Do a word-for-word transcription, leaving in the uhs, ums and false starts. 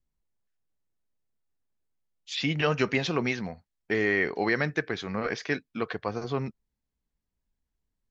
Sí, no, yo pienso lo mismo. Eh, obviamente, pues uno, es que lo que pasa son